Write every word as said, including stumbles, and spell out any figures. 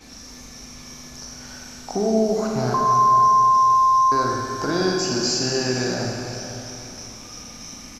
Кухня, третья серия.